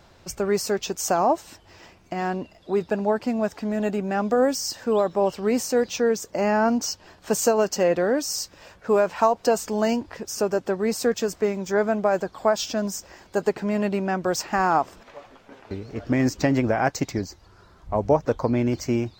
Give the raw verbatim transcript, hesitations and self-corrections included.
The research itself, and we've been working with community members who are both researchers and facilitators who have helped us link so that the research is being driven by the questions that the community members have. It means changing the attitudes of both the community